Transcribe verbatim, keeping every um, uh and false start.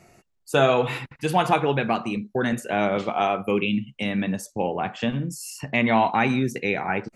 So just want to talk a little bit about the importance of uh, voting in municipal elections. And y'all, I use A I to